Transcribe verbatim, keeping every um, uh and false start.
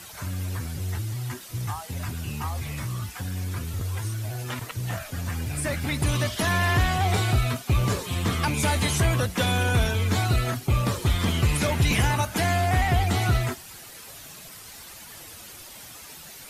Take me to the top. I'm trying to shoot the dirt. So